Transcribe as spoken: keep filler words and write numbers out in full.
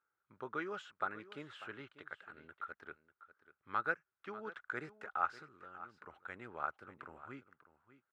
بہٕ گٔیوس پنٕنۍ کِنۍ سُلے ٹکٹ اننہٕ خٲطرٕ مگر تیوٗت کٔرِتھ تہِ آسہٕ لٲنہٕ برٛونٛہہ کنہِ واتنہٕ برٛونٛہٕے